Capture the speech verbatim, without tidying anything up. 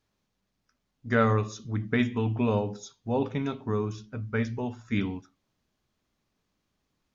Girls with baseball gloves walking across a baseball field.